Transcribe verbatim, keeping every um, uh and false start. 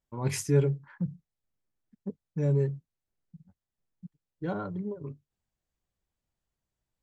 Olmak istiyorum. Yani ya bilmiyorum.